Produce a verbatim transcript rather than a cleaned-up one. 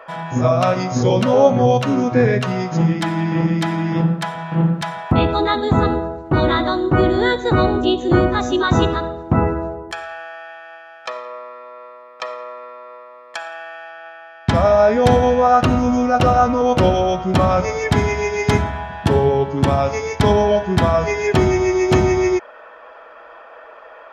最初の目的地。ベトナム産ドラゴンフルーツ本日孵化しました。太陽はクラガの特売日、特売特売日。